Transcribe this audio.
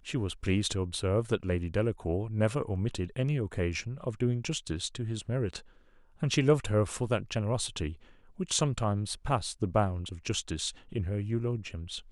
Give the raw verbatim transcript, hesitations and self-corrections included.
She was pleased to observe that Lady Delacour never omitted any occasion of doing justice to his merit, and she loved her for that generosity which sometimes passed the bounds of justice in her eulogiums.